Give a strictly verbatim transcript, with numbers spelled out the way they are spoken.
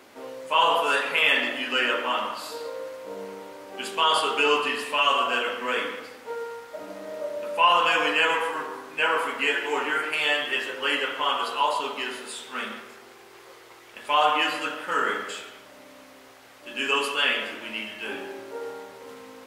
Father, for the hand that you lay upon us. Responsibilities, Father, that are great. But Father, may we never, for, never forget, Lord, your hand as it laid upon us also gives us strength. And Father, gives us the courage to do those things that we need to do.